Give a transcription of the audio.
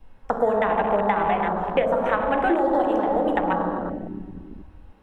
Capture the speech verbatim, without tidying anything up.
ตะโกนด่าตะโกนด่าไปนะเดี๋ยวสักพักมันก็รู้ตัวเองแหละว่ามีแต่มัน